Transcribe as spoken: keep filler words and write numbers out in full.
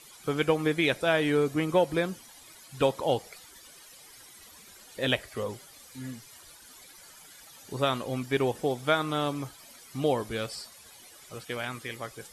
För de vi vet är ju Green Goblin, Doc Ock, Electro. Mm. Och sen om vi då får Venom, Morbius. Det ska vara en till faktiskt.